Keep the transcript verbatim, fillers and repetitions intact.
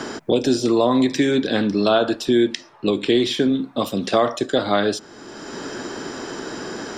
What is the longitude and latitude location of Antarctica highest?